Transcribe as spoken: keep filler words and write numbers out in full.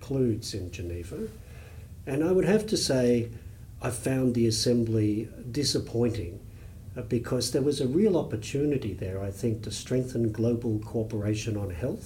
includes in Geneva. And I would have to say I found the assembly disappointing uh, because there was a real opportunity there, I think, to strengthen global cooperation on health.